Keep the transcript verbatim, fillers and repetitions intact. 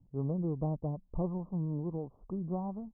Remember about that puzzle from Little Screwdriver?